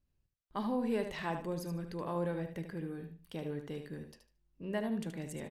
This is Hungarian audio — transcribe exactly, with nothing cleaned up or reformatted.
A hóhélt hátborzongató aura vette körül, kerülték őt. De nem csak ezért.